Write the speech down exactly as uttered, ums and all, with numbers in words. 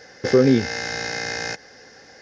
Fernie